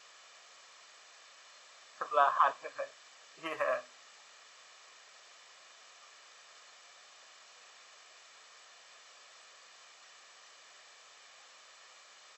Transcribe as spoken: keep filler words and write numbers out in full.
Perlahan. Iya. Yeah.